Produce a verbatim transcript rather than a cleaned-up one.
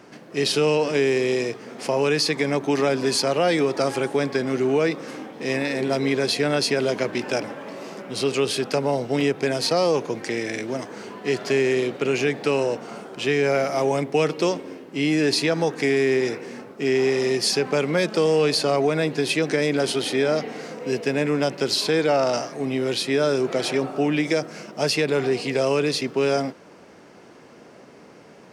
Eso eh, favorece que no ocurra el desarraigo tan frecuente en Uruguay en, en la migración hacia la capital. Nosotros estamos muy esperanzados con que bueno, este proyecto llegue a buen puerto y decíamos que eh, se permite toda esa buena intención que hay en la sociedad de tener una tercera universidad de educación pública hacia los legisladores y puedan